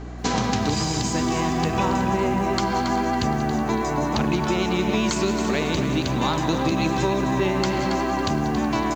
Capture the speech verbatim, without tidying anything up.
Tu non sai niente male, parli bene e mi sorprendi quando tiri forte.